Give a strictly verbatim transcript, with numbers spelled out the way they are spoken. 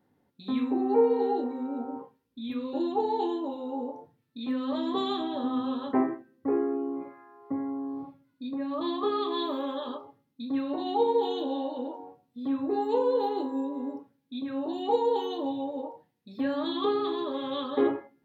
You, you, ya, ya, you, you, you, ya.